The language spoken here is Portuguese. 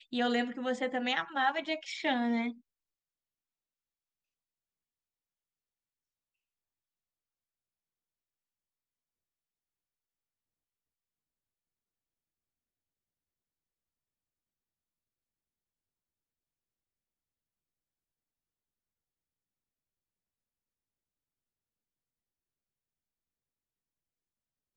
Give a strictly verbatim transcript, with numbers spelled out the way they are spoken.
E eu lembro que você também amava Jack Chan, né?